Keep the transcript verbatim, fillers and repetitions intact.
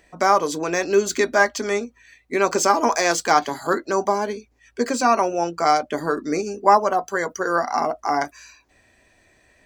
about is when that news get back to me, you know, because I don't ask God to hurt nobody, because I don't want God to hurt me. Why would I pray a prayer I, I